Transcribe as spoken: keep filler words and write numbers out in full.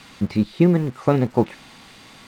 into human clinical trials.